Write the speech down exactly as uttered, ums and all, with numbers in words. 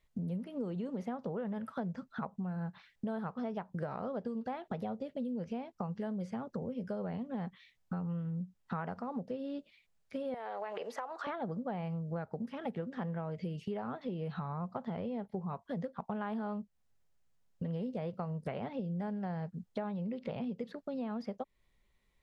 những cái người dưới mười sáu tuổi là nên có hình thức học mà nơi họ có thể gặp gỡ và tương tác và giao tiếp với những người khác. Còn trên mười sáu tuổi thì cơ bản là um, họ đã có một cái cái uh, quan điểm sống khá là vững vàng và cũng khá là trưởng thành rồi, thì khi đó thì họ có thể phù hợp với hình thức học online hơn. Mình nghĩ vậy. Còn trẻ thì nên là cho những đứa trẻ thì tiếp xúc với nhau sẽ tốt.